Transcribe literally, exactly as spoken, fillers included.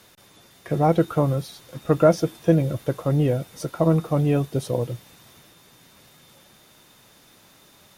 Keratoconus, a progressive thinning of the cornea, is a common corneal disorder.